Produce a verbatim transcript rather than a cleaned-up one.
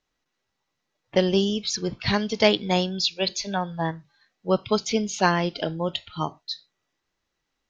The leaves with candidate names written on them were put inside a mud pot.